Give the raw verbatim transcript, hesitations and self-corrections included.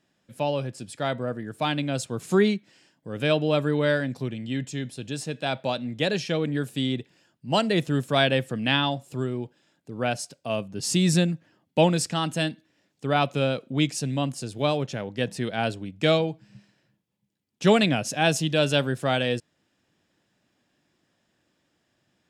Follow, hit subscribe wherever you're finding us. We're free. We're available everywhere, including YouTube. So just hit that button. Get a show in your feed Monday through Friday from now through the rest of the season. Bonus content throughout the weeks and months as well, which I will get to as we go. Joining us, as he does every Friday, is